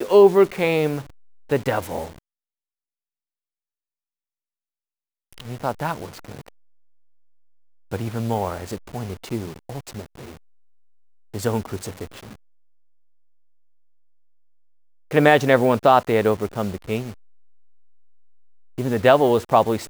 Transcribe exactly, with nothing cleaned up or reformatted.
overcame the devil. And he thought that was good. But even more, as it pointed to, ultimately, his own crucifixion. I can imagine everyone thought they had overcome the king. Even the devil was probably